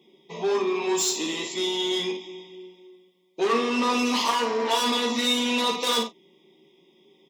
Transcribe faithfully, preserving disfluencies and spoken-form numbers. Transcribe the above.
المسرفين قل من حرم زينة